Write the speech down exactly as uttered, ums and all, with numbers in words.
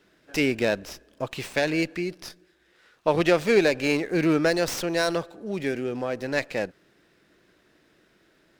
téged, aki felépít, ahogy a vőlegény örül mennyasszonyának, úgy örül majd neked.